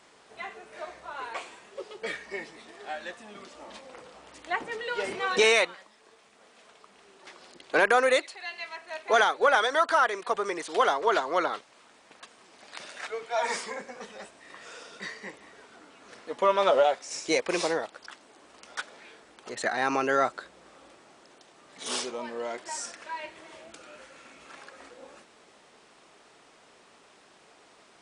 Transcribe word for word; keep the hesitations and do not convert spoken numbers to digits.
Get it so fast. Alright, let him loose now. Let him loose yeah, now. Yeah, yeah. When I'm done with it? Hold on, hold on. Let me record him a couple minutes. Hold on, hold on, hold on. You put him on the rocks? Yeah, put him on the rock. Yes, I am on the rock. Use it on the rocks.